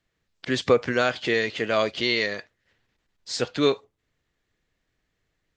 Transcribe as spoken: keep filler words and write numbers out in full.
plus populaire que, que le hockey, euh, surtout